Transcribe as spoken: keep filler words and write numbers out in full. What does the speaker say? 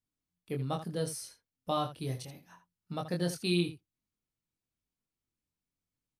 کہ مقدس پاک کیا جائے گا۔ مقدس کی